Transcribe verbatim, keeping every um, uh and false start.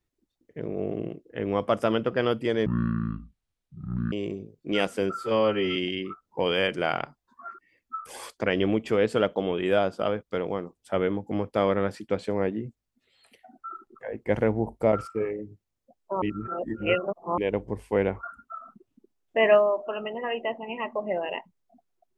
en un, en un apartamento que no tiene ni, ni ascensor y joder, la, extraño mucho eso, la comodidad, ¿sabes? Pero bueno, sabemos cómo está ahora la situación allí. Hay que rebuscarse dinero por fuera. Pero por lo menos la habitación es acogedora.